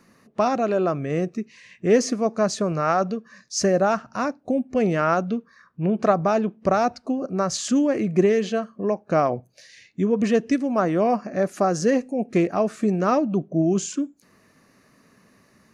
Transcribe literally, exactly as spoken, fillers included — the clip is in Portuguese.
paralelamente, esse vocacionado será acompanhado num trabalho prático na sua igreja local. E o objetivo maior é fazer com que, ao final do curso,